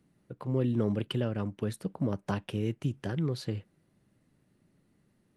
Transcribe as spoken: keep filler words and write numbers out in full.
como el nombre que le habrán puesto, como ataque de titán, no sé.